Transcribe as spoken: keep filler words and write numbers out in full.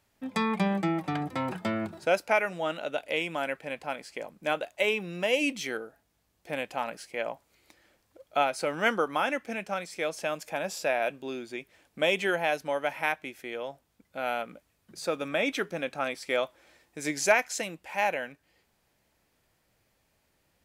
So that's pattern one of the A minor pentatonic scale. Now the A major pentatonic scale. Uh, so remember, minor pentatonic scale sounds kind of sad, bluesy. Major has more of a happy feel. Um, so the major pentatonic scale is the exact same pattern.